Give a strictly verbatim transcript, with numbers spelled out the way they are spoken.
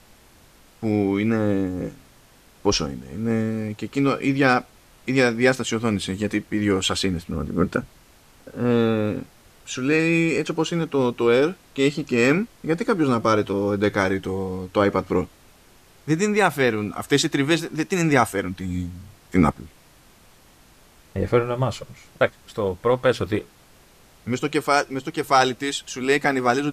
που είναι, πόσο είναι, είναι και εκείνο ίδια, ίδια διάσταση οθόνης, γιατί ίδιο σας είναι στην πραγματικότητα. Ε, σου λέει έτσι όπως είναι το, το Air και έχει και M, γιατί κάποιος να πάρει το έντεκα το, το iPad Pro? Δεν την ενδιαφέρουν αυτές οι τριβές, δεν την ενδιαφέρουν την, την Apple. Ενδιαφέρουν εμάς όμως. Εντάξει, στο Pro πες ότι μες στο, κεφα... μες στο κεφάλι της σου λέει κανιβαλίζω